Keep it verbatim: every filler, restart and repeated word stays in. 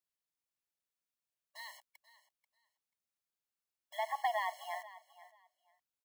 แล้วถ้าไปร้านเนี้ย